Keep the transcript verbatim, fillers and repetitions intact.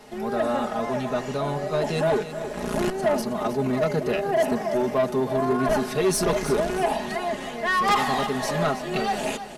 小田が顎に爆弾を抱えている。さあその顎めがけてステップオーバートーホールドウィズフェイスロック。それがかかっています。今